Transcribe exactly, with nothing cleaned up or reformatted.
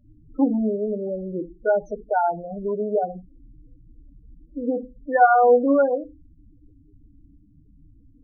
พรุ่งนี้มันยังหยุดราชการนะรู้หรือยังหยุดยาวด้วย